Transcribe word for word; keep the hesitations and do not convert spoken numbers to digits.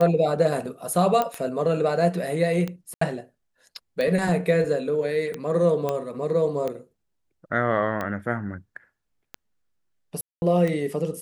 اللي بعدها هتبقى صعبة، فالمرة اللي بعدها تبقى هي ايه سهلة. بقينا هكذا اللي هو ايه مرة ومرة مرة ومرة. اه اه انا فاهمك. والله فترة